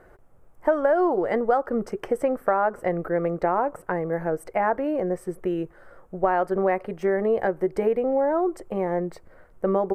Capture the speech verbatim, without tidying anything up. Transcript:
Hello, and welcome to Kissing Frogs and Grooming Dogs. I am your host, Abby, and this is the wild and wacky journey of the dating world and the mobile